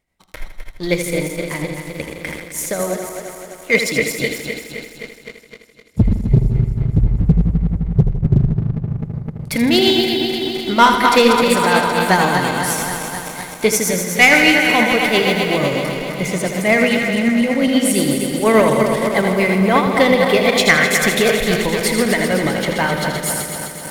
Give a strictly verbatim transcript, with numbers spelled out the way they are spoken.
Listen and think. So, here's your speech. To me, marketing is about values. This is a very complicated world. This is a very noisy world, and we're not going to get a chance to get people to remember much about us.